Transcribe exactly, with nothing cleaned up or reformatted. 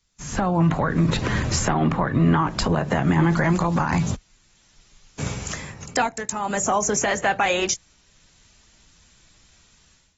So important, so important not to let that mammogram go by. Doctor Thomas also says that by age